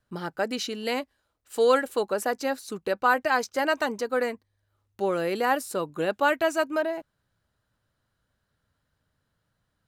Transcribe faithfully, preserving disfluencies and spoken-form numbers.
म्हाका दिशिल्लें फोर्ड फोकसाचे सुटे पार्ट आसचे ना तांचेकडेन. पळयल्यार सगळे पार्ट आसात मरे!